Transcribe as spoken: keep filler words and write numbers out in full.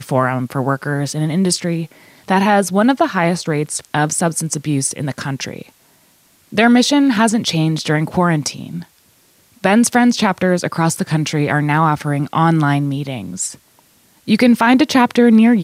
forum for workers in an industry that has one of the highest rates of substance abuse in the country. Their mission hasn't changed during quarantine. Ben's Friends chapters across the country are now offering online meetings. You can find a chapter near